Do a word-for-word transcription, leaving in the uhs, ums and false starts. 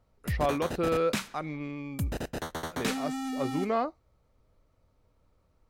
Charlotte an... Nee, As Asuna.